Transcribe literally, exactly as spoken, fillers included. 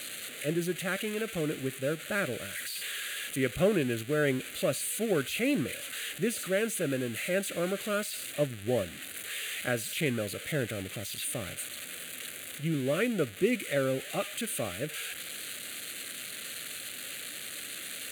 and is attacking an opponent with their battle axe. The opponent is wearing plus four chainmail. This grants them an enhanced armor class of one, as chainmail's apparent armor class is five. You line the big arrow up to five,